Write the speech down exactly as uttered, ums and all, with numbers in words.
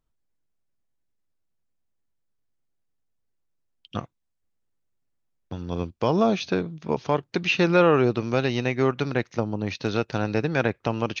Ha, anladım. Vallahi işte bu- farklı bir şeyler arıyordum. Böyle yine gördüm reklamını işte zaten. Hani dedim ya reklamları